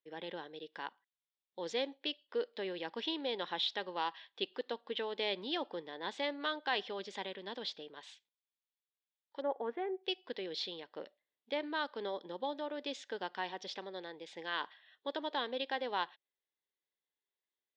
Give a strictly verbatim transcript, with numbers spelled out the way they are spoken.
言われるアメリカ。オゼンピックという薬品名のハッシュタグは TikTok 上でにおくななせんまんかい表示されるなどしています。このオゼンピックという新薬、デンマークのノボノルディスクが開発したものなんですが、もともとアメリカでは